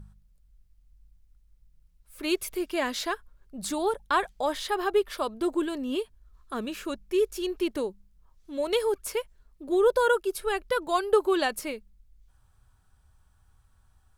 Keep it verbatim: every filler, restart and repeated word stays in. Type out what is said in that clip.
Fridge থেকে আসা জোর আর অস্বাভাবিক শব্দগুলো নিয়ে আমি সত্যিই চিন্তিত, মনে হচ্ছে গুরুতর কিছু একটা গণ্ডগোল আছে।